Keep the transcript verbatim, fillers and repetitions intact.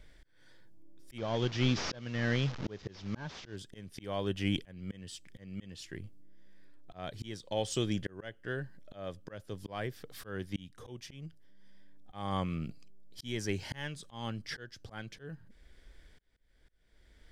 Theology Seminary with his master's in theology and ministry. Uh, he is also the director of Breath of Life for the coaching. Um, he is a hands-on church planter